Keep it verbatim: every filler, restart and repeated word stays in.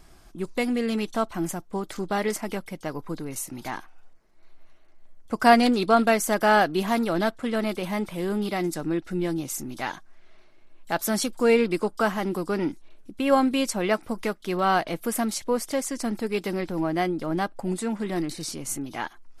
육백 밀리미터 방사포 두 발을 사격했다고 보도했습니다. 북한은 이번 발사가 미한연합훈련에 대한 대응이라는 점을 분명히 했습니다. 앞선 십구 일 미국과 한국은 비 원 비 전략폭격기와 에프 삼십오 스텔스 전투기 등을 동원한 연합 공중훈련을 실시했습니다.